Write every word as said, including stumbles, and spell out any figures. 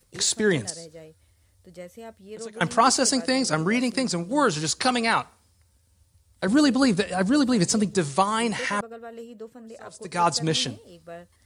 experience. It's like I'm processing things, I'm reading things, and words are just coming out. I really believe that. I really believe it's something divine happens to God's mission.